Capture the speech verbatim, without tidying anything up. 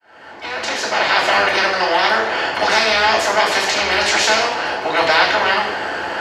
It takes about a half hour to get them in the water. We'll hang out for about fifteen minutes or so. We'll go back around.